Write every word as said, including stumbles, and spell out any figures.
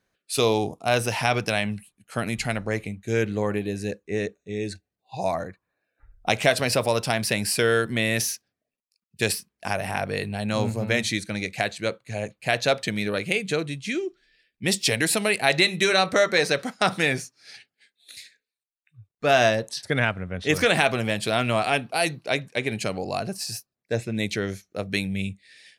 So as a habit that I'm currently trying to break, and good Lord, it is, it, it is hard. I catch myself all the time saying, sir, miss, just out of habit. And I know mm-hmm. eventually it's going to get catch up, catch up to me. They're like, hey, Joe, did you misgender somebody? I didn't do it on purpose. I promise. But it's going to happen eventually. It's going to happen eventually. I don't know. I, I, I, I get in trouble a lot. That's just, that's the nature of, of being me.